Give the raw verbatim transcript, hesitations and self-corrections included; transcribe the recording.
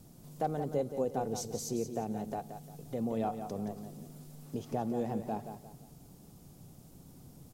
tämmöinen temppu ei tarvitse sitten siirtää näitä demoja tuonne mihinkään myöhempään.